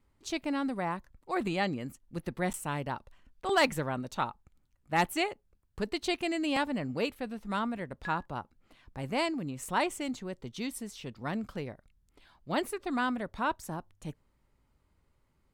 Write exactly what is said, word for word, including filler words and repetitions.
Chicken on the rack, or the onions, with the breast side up. The legs are on the top. That's it. Put the chicken in the oven and wait for the thermometer to pop up. By then, when you slice into it, the juices should run clear. Once the thermometer pops up, take